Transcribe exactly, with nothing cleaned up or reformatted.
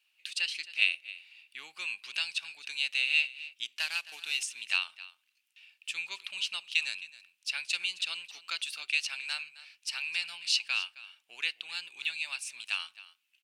투자 실패, 요금 부당 청구 등에 대해 잇따라 보도했습니다. 중국 통신업계는 장점인 전 국가주석의 장남 장맨헝 씨가 오랫동안 운영해왔습니다.